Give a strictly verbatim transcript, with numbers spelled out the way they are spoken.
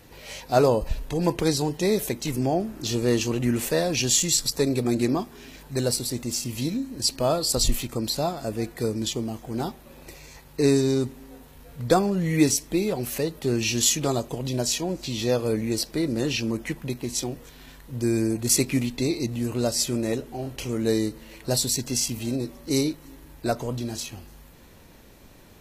Alors, pour me présenter, effectivement, je vais, j'aurais dû le faire. Je suis Sostène Gemangema de la société civile, n'est-ce pas? Ça suffit comme ça, avec euh, M. Marcona. Euh, dans l'U S P, en fait, je suis dans la coordination qui gère l'U S P, mais je m'occupe des questions de, de sécurité et du relationnel entre les, la société civile et la coordination.